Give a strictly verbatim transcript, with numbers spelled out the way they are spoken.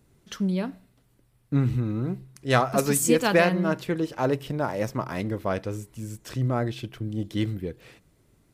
Turnier. Mhm. Ja, Was also jetzt werden denn? natürlich alle Kinder erstmal eingeweiht, dass es dieses Trimagische Turnier geben wird.